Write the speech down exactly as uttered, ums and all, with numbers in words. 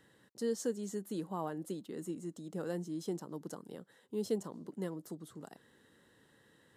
就是设计师自己画完自己觉得自己是 detail， 但其实现场都不长那样，因为现场那样做不出来。